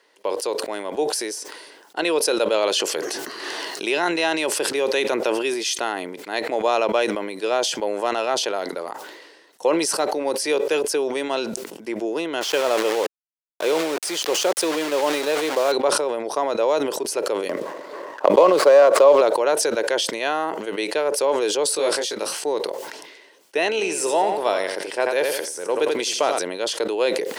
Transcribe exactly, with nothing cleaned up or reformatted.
פרצות כמו עם אבוקסיס, אני רוצה לדבר על השופט. לירן דיאני הופך להיות איתן תבריזי שתיים, מתנהג כמו בעל הבית במגרש במובן הרע של ההגדרה. כל משחק הוא מוציא יותר צהובים על דיבורים מאשר על עבירות. היום הוא הוציא שלושה צהובים לרוני לוי, ברק בכר ומוחמד עווד מחוץ לקווים. הבונוס היה הצהוב לאקולציה דקה שנייה, ובעיקר הצהוב לג'וסו אחרי שדחפו אותו. תן לזרום כבר, חתיכת אפס, זה לא בית משפט, זה מגרש כדורגל.